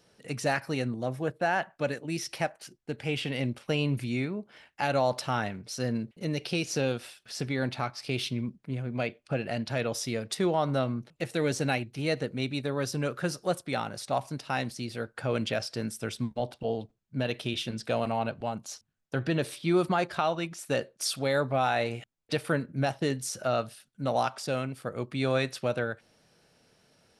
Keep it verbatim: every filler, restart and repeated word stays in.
exactly in love with that, but at least kept the patient in plain view at all times. And in the case of severe intoxication, you, you know, we might put an end-tidal C O two on them. If there was an idea that maybe there was a no, because let's be honest, oftentimes these are co-ingestants. There's multiple medications going on at once. There have been a few of my colleagues that swear by different methods of naloxone for opioids, whether